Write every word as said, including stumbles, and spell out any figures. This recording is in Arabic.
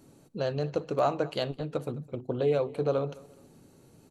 لان انت بتبقى عندك، يعني انت في, ال- في الكليه او كده، لو انت